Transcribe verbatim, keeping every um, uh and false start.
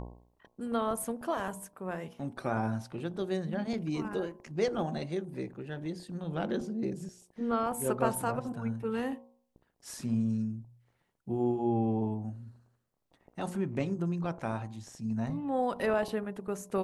Nossa, um clássico, vai. Um clássico. Eu já tô vendo, já Um revi. Tô, clássico. ver não, né? Rever, que eu já vi esse filme várias vezes. E eu Nossa, gosto passava muito, bastante. né? Sim. O... É um filme bem domingo à tarde, sim, né? Mu- Eu achei muito gostoso.